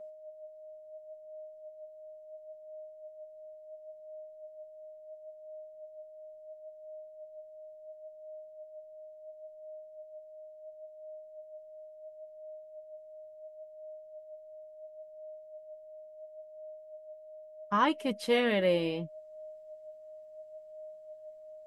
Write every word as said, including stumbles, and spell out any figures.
Ay, qué chévere.